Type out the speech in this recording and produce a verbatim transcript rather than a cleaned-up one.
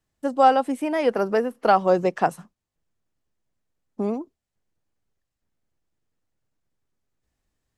Entonces voy a la oficina y otras veces trabajo desde casa. ¿Mm?